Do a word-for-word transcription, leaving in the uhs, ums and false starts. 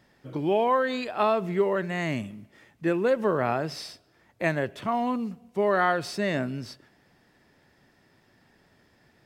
glory of your name. Deliver us and atone for our sins